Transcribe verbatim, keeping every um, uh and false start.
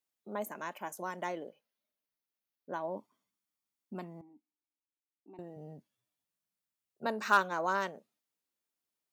ไม่สามารถ trust ว่านได้เลยแล้วมันมันมันพังอ่ะว่าน